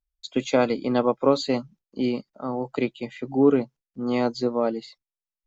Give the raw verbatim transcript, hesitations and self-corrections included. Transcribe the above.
стучали и на вопросы и окрики Фигуры не отзывались.